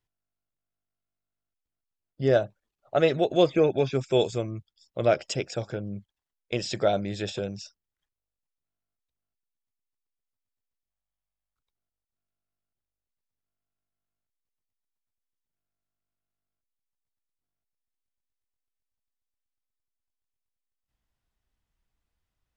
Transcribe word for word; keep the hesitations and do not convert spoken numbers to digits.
Yeah. I mean, what what's your what's your thoughts on on like TikTok and Instagram musicians?